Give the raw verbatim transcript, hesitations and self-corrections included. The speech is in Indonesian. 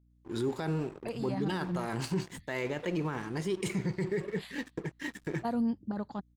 Zoo kan eh, buat iya, binatang. Tega teh gimana sih? baru baru